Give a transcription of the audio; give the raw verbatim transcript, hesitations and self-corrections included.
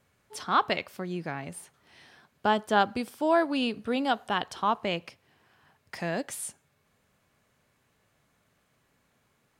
topic for you guys. But uh, before we bring up that topic, Cooks,